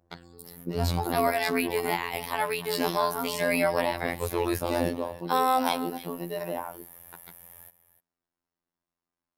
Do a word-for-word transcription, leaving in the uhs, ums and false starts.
And we're gonna redo that and kind of redo the whole scenery or whatever. Um,